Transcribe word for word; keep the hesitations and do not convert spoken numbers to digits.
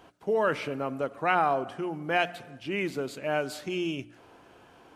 portion of the crowd who met Jesus as he